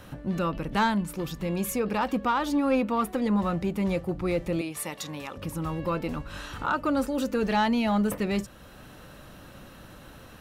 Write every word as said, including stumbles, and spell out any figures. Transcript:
Dobar dan, slušate emisiju Obrati pažnju i postavljamo vam pitanje kupujete li sečene jelke za Novu godinu. Ako nas slušate od ranije, onda ste već